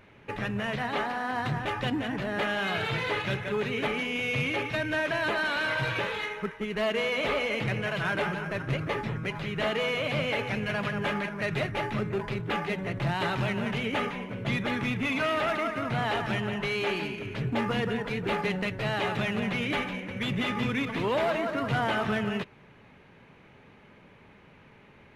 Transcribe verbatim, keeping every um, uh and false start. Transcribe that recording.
ಕನ್ನಡ ಕನ್ನಡ ಕಸ್ತೂರಿ ಕನ್ನಡ ಹುಟ್ಟಿದರೆ ಕನ್ನಡ ನಾಡ ಹುಟ್ಟಬೇಕು ಮೆಟ್ಟಿದರೆ ಕನ್ನಡ ಮಣ್ಣ ಮೆಟ್ಟಬೇಕು ಬದುಕಿದ್ದು ಜಟಕ ಬಂಡಿ ಇದು ವಿಧಿಯೋಡಿಸುವ ಬಂಡಿ ಬದುಕಿದು ಜಟಕ ಬಂಡಿ ವಿಧಿ ಗುರಿ ತೋರಿಸುವ ಬಂಡಿ